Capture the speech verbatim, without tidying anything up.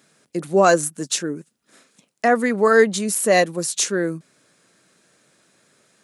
It was the truth. Every word you said was true.